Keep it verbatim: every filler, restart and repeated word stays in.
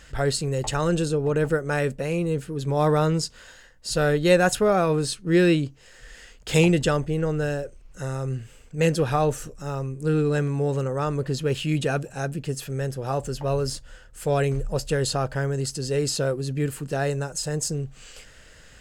posting their challenges or whatever it may have been, if it was my runs. So yeah, that's where I was really keen to jump in on the um, mental health, um, Lululemon More Than a Run, because we're huge ab- advocates for mental health as well as fighting osteosarcoma, this disease. So it was a beautiful day in that sense. And